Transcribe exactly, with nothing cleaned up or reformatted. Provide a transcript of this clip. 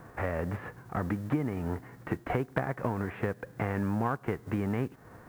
heads are beginning to take back ownership and market the innate